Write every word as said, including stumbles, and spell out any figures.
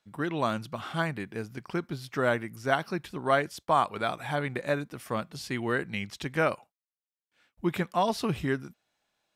grid lines behind it as the clip is dragged exactly to the right spot without having to edit the front to see where it needs to go. We can also hear that